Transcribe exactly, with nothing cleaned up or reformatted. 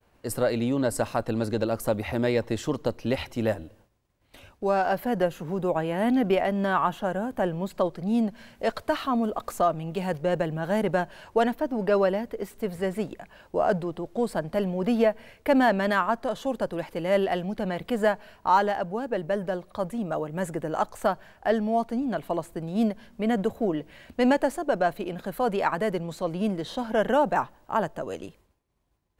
إسرائيليون ساحات المسجد الأقصى بحماية شرطة الاحتلال. وأفاد شهود عيان بأن عشرات المستوطنين اقتحموا الأقصى من جهة باب المغاربة ونفذوا جولات استفزازية وأدوا طقوسا تلمودية، كما منعت شرطة الاحتلال المتمركزة على أبواب البلدة القديمة والمسجد الأقصى المواطنين الفلسطينيين من الدخول، مما تسبب في انخفاض أعداد المصلين للشهر الرابع على التوالي.